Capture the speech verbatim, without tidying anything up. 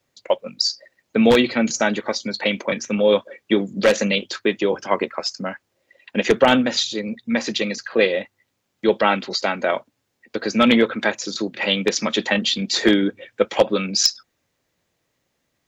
problems. The more you can understand your customers' pain points, the more you'll resonate with your target customer. And if your brand messaging messaging is clear, your brand will stand out, because none of your competitors will be paying this much attention to the problems